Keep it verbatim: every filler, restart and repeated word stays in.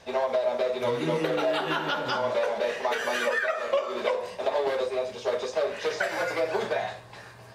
You know I'm bad, I'm bad, you know, you know, you know, I'm bad, I'm bad, come on, come on, you know, that, and the whole world does the answer just right. Just tell, just tell me once again, who's bad?